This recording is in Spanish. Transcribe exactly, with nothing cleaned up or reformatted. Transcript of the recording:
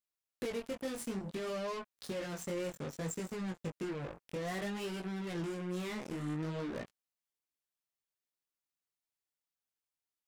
Pero ¿qué tal si yo quiero hacer eso? O sea, si es mi objetivo, quedarme, irme en la línea y no volver.